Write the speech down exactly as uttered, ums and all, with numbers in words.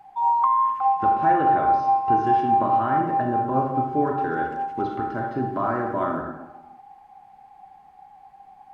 The pilot house, positioned behind and above the fore turret, was protected by a armor.